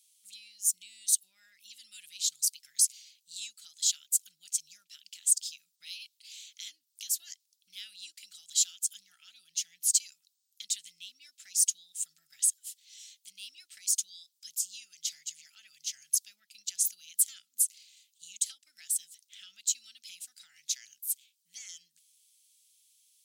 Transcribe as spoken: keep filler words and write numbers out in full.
Reviews, news, or even motivational speakers. You call the shots on what's in your podcast queue, right? And guess what? Now you can call the shots on your auto insurance too. Enter the Name Your Price tool from Progressive. The Name Your Price tool puts you in charge of your auto insurance by working just the way it sounds. You tell Progressive how much you want to pay for car insurance. Then